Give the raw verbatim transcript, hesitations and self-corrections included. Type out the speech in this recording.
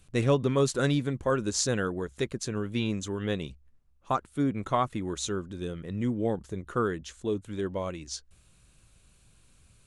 They held the most uneven part of the center, where thickets and ravines were many. Hot food and coffee were served to them, and new warmth and courage flowed through their bodies.